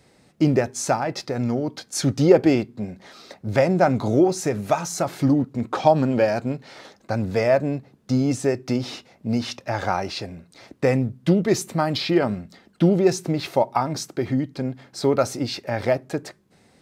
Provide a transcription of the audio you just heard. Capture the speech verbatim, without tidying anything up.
in der Zeit der Not zu dir beten. Wenn dann große Wasserfluten kommen werden, dann werden diese dich nicht erreichen. Denn du bist mein Schirm, du wirst mich vor Angst behüten, so dass ich errettet